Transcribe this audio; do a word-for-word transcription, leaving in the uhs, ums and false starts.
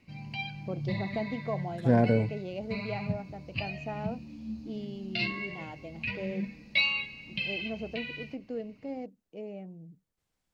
porque es bastante incómodo. Claro. Que llegues de un viaje bastante cansado y, y nada, tengas que... Eh, nosotros tuvimos que... Eh,